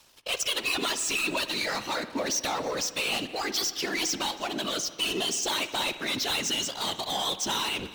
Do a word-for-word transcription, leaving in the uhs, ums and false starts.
It's gonna be a must-see whether you're a hardcore Star Wars fan or just curious about one of the most famous sci-fi franchises of all time.